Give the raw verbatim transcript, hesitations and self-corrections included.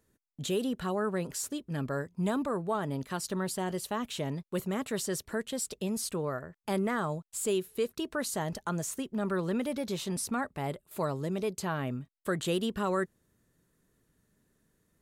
J D Power ranks Sleep Number number one in customer satisfaction with mattresses purchased in-store. And now, save fifty percent on the Sleep Number Limited Edition Smart Bed for a limited time. For J D Power